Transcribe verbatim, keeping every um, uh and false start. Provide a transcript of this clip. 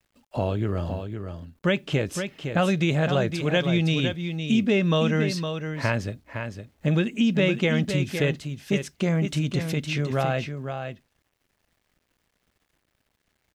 all your own. All your own. Brake kits, Brake kits L E D headlights, L E D whatever, headlights you need. whatever you need. eBay Motors, eBay Motors has it. Has it. And with eBay, and with guaranteed, eBay guaranteed fit, fit, it's guaranteed, it's guaranteed to fit your, to ride. Fit your ride.